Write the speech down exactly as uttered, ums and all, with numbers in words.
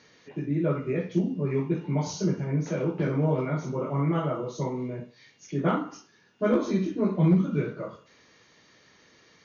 Vi lagde D to og jobbet masse med tegneserier opp gjennom årene, som både anmelder og som skribent. Men også utgitt noen andre bøker.